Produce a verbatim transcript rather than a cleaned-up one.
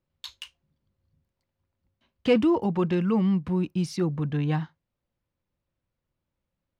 Kedu obodo Lome bụ isi obodo ya?